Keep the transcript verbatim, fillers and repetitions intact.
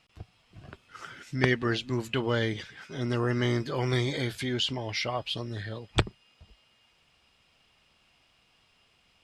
Neighbors moved away, and there remained only a few small shops on the hill.